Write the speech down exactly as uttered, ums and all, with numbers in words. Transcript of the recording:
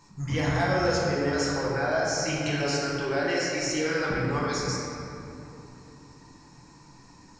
Viajaron las primeras jornadas sin que los naturales hicieran la menor resistencia.